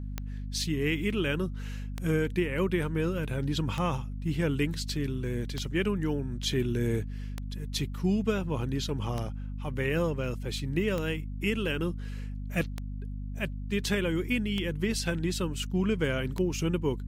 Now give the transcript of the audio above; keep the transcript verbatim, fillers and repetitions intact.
C I A et eller andet, øh, det er jo det her med, at han ligesom har de her links til, øh, til Sovjetunionen, til, øh, til Cuba, hvor han ligesom har, har været og været fascineret af et eller andet, at, at det taler jo ind i, at hvis han ligesom skulle være en god syndebuk,